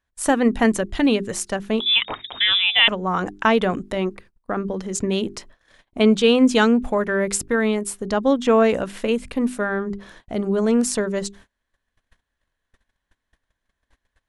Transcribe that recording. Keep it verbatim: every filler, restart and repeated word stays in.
Seven pence a penny of this stuff ain't get along, I don't think, grumbled his mate, and Jane's young porter experienced the double joy of faith confirmed and willing service.